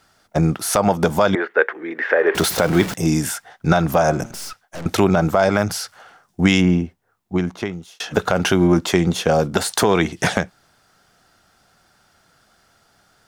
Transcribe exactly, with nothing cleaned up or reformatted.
And some of the values that we decided to stand with is nonviolence. And through nonviolence, we will change the country, we will change uh, the story